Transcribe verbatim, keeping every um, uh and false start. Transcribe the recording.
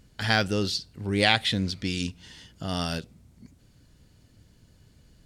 have those reactions be uh,